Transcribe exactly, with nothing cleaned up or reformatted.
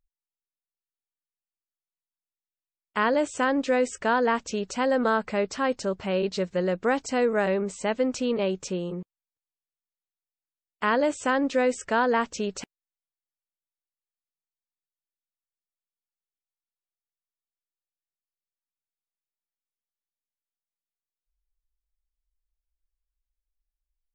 Alessandro Scarlatti Telemarco title page of the libretto Rome seventeen eighteen. Alessandro Scarlatti